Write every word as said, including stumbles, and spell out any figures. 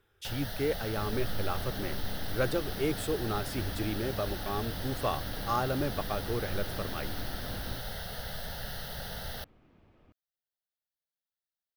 رشید کے ایام خلافت میں رجب ایک سو اناسی ہجری میں بمقام کوفہ عالمِ بقا کو رحلت فرمائی۔